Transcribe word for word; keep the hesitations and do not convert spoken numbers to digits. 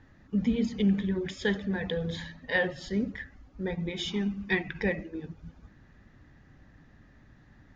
These include such metals as zinc, magnesium, and cadmium.